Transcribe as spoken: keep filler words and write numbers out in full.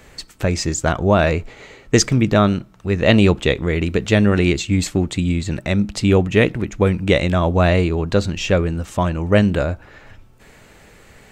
faces that way. This can be done with any object really, but generally it's useful to use an empty object which won't get in our way or doesn't show in the final render.